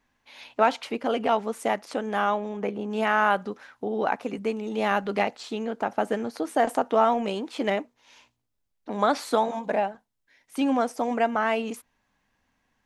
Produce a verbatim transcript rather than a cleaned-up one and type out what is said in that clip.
Eu acho que fica legal você adicionar um delineado, o, aquele delineado gatinho tá fazendo sucesso atualmente, né? Uma sombra, sim, uma sombra mais